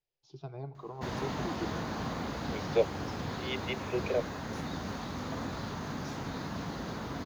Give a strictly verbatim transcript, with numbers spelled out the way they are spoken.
اساسا هي مكرونه بالصلصه والجبنه. بالظبط. دي دي الفكره.